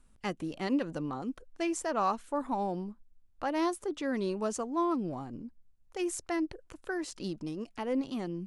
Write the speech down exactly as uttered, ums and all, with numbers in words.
At the end of the month, they set off for home. But as the journey was a long one, they spent the first evening at an inn.